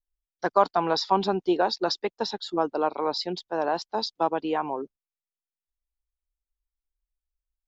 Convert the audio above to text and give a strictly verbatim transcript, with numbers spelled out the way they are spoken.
D'acord amb les fonts antigues, l'aspecte sexual de les relacions pederastes va variar molt.